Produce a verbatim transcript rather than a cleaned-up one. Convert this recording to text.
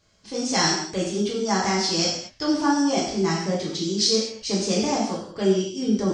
分享北京中医药大学东方医院推拿科主治医师沈贤大夫关于运动